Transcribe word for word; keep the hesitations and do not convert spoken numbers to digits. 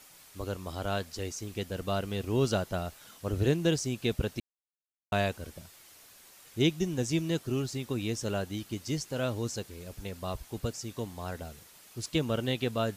मगर महाराज जयसिंह के दरबार में रोज आता और वीरेंद्र सिंह के प्रति आया करता। एक दिन नजीम ने क्रूर सिंह को यह सलाह दी कि जिस तरह हो सके अपने बाप कुपत सिंह को मार डालो। उसके मरने के बाद